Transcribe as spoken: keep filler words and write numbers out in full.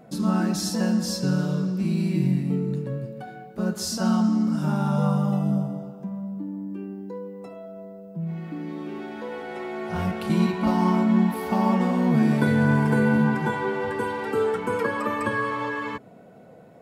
My sense of being, but somehow I keep on following.